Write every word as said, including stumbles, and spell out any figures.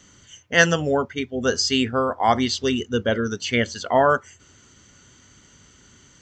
And the more people that see her, obviously, the better the chances are